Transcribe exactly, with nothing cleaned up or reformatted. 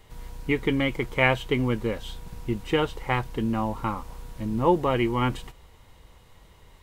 You can make a casting with this. You just have to know how. And nobody wants to